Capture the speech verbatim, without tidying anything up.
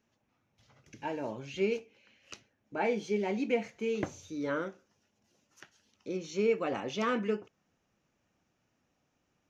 Alors, j'ai bah, j'ai la liberté ici, hein. Et j'ai, voilà, j'ai un bloc.